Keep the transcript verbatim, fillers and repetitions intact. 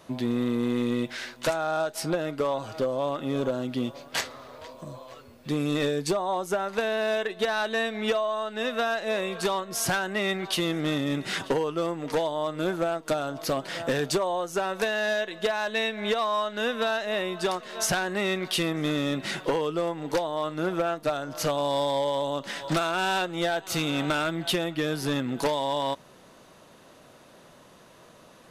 دی قتلگاه دایرگی دی اجازه ver gelim yani ve ey can senin kimin ölüm kanı ve kaltan ecaze ver gelim yani ve ey can senin kimin ölüm kanı ve kaltan ben yetimem ki gözüm kan